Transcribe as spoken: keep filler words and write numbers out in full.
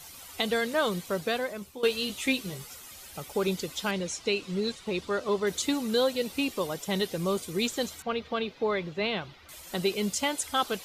and are known for better employee treatment. According to China's state newspaper, over two million people attended the most recent twenty twenty-four exam, and the intense competition